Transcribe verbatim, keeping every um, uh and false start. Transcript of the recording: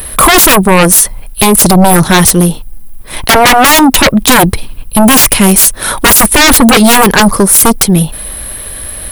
"'Course I was," answered Emile heartily. "And my main top jib, in this case, was the thought of what you and Uncle said to me."